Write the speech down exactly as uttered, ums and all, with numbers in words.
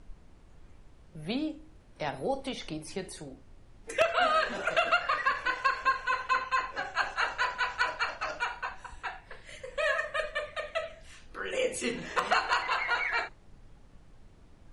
Wie erotisch geht's hier zu? Blödsinn!